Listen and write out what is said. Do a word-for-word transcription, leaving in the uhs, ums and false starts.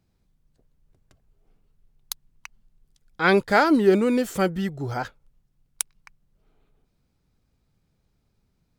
Ankaa mmienu ne fa bi gu ha.